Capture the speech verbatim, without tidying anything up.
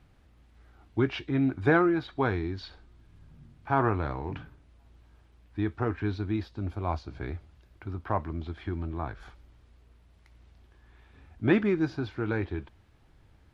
which in various ways paralleled the approaches of Eastern philosophy to the problems of human life. Maybe this is related